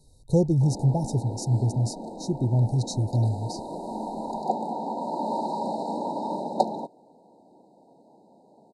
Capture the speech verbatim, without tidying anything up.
Curbing his combativeness in business should be one of his chief aims.